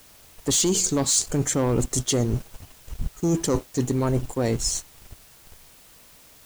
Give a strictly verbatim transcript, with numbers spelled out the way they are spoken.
The sheikh lost control of the jinn, who took to demonic ways.